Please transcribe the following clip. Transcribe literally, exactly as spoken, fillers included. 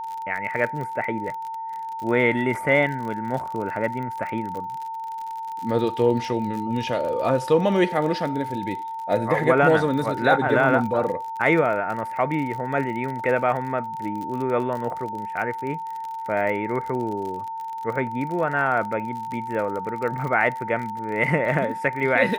يعني حاجات مستحيلة، واللسان والمخ والحاجات دي مستحيل برضه. ما دقتهمش ومش اصل هم ما بيتعملوش عندنا في البيت، دي حاجات معظم الناس بتلاقيها بتجيبها من بره. ايوه انا اصحابي هم اللي ليهم كده بقى، هم بيقولوا يلا نخرج ومش عارف ايه، فيروحوا يروحوا يجيبوا، وانا بجيب بيتزا ولا برجر ببقى قاعد في جنب شكلي وحش